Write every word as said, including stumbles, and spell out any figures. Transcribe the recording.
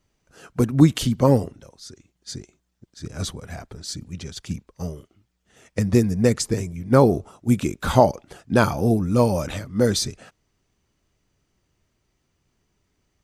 But we keep on, though, see, see, see, that's what happens. See, we just keep on. And then the next thing you know, we get caught. Now, oh, Lord, have mercy.